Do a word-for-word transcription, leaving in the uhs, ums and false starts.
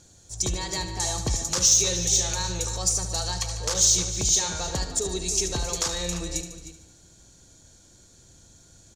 ندم پیام مشکل میشم، من میخواستم فقط باشی پیشم، فقط تو بودی که برام مهم بودی.